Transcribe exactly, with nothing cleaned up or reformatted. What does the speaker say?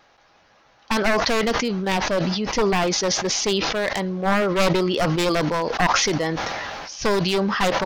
An alternative method utilizes the safer and more readily available oxidant, sodium hypochlorite.